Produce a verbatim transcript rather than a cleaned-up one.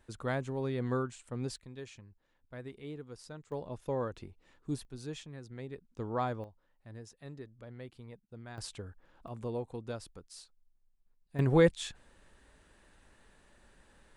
has gradually emerged from this condition by the aid of a central authority whose position has made it the rival and has ended by making it the master of the local despots, and which,